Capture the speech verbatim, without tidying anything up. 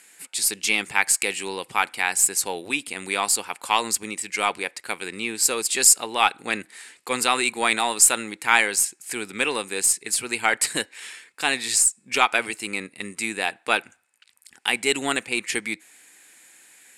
just a jam-packed schedule of podcasts this whole week, and we also have columns we need to drop. We have to cover the news, so it's just a lot. When Gonzalo Higuain all of a sudden retires through the middle of this, it's really hard to kind of just drop everything and, and do that. But I did want to pay tribute